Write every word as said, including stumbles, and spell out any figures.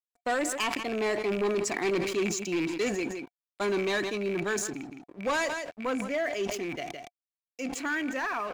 first African-American woman to earn a P H D in physics from an American university. What was their H in that? It turned out